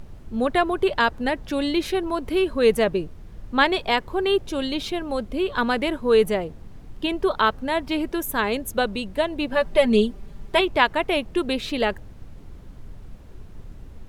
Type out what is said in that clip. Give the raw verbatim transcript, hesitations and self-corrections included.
মোটামুটি আপনার চল্লিশের মধ্যেই হয়ে যাবে, মানে এখন এই চল্লিশের মধ্যেই আমাদের হয়ে যায়, কিন্তু আপনার যেহেতু সায়েন্স বা বিজ্ঞান বিভাগটা নেই, তাই টাকাটা একটু বেশি লাগ